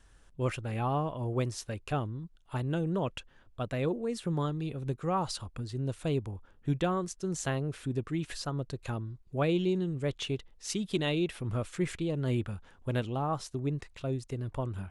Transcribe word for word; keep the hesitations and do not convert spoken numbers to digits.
What they are, or whence they come, I know not, but they always remind me of the grasshoppers in the fable, who danced and sang through the brief summer to come, wailing and wretched, seeking aid from her thriftier neighbour, when at last the winter closed in upon her.